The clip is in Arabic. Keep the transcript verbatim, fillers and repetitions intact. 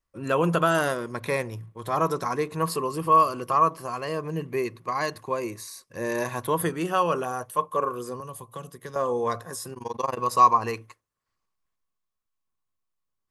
لو انت بقى مكاني واتعرضت عليك نفس الوظيفة اللي اتعرضت عليا من البيت بعائد كويس، اه هتوافق بيها ولا هتفكر زي ما انا فكرت كده وهتحس ان الموضوع هيبقى صعب عليك؟